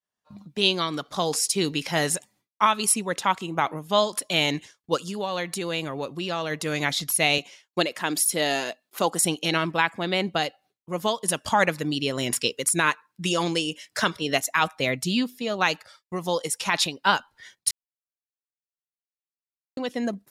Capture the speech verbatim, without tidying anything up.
being on the pulse too, because obviously we're talking about Revolt and what you all are doing, or what we all are doing, I should say, when it comes to focusing in on Black women. But Revolt is a part of the media landscape. It's not the only company that's out there. Do you feel like Revolt is catching up to within the